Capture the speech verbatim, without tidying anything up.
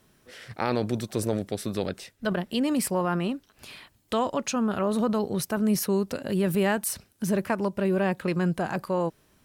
Áno, budú to znovu posudzovať. Dobre, inými slovami, to, o čom rozhodol ústavný súd, je viac zrkadlo pre Juraja Klimenta ako